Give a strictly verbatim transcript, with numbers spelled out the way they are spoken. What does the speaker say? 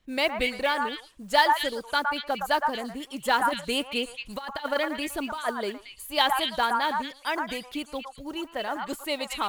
ਮੈਂ ਬਿਲਡਰਾਂ ਨੂੰ ਜਲ ਸਰੋਤਾਂ 'ਤੇ ਕਬਜ਼ਾ ਕਰਨ ਦੀ ਇਜਾਜ਼ਤ ਦੇ ਕੇ ਵਾਤਾਵਰਣ ਦੀ ਸੰਭਾਲ ਲਈ ਸਿਆਸਤਦਾਨਾਂ ਦੀ ਅਣਦੇਖੀ ਤੋਂ ਪੂਰੀ ਤਰ੍ਹਾਂ ਗੁੱਸੇ ਵਿੱਚ ਹਾਂ।